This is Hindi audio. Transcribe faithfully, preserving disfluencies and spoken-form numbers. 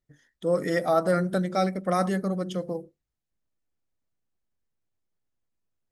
तो ये आधा घंटा निकाल के पढ़ा दिया करो बच्चों को।